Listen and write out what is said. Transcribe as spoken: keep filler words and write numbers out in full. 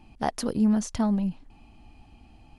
That's what you must tell me.